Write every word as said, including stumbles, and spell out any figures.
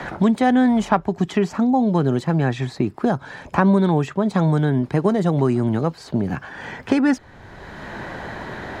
문자는 샤프 구칠삼공 번으로 참여하실 수 있고요. 단문은 오십 원, 장문은 백 원의 정보 이용료가 붙습니다. 케이비에스